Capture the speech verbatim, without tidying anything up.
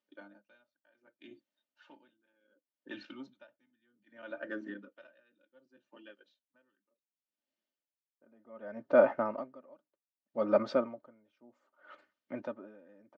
يعني هتلاقي نفسك عايز لك ايه فوق ال- الفلوس بتاع اتنين مليون جنيه ولا حاجه زياده. فلا يعني الايجار زي الفل يا باشا، ماله الايجار. الإيجار يعني أنت إحنا هنأجر أرض، ولا مثلا ممكن نشوف. أنت ب... أنت